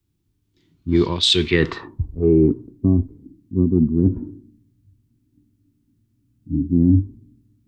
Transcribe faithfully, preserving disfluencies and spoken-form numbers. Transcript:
You also get a soft rubber grip right here.